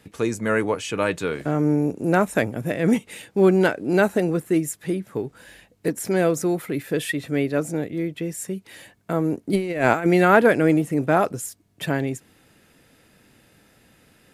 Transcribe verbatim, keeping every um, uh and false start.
Please, Mary, what should I do? Um, nothing. I, think, I mean, well, no, nothing with these people. It smells awfully fishy to me, doesn't it, you, Jessie? Um, yeah, I mean, I don't know anything about this Chinese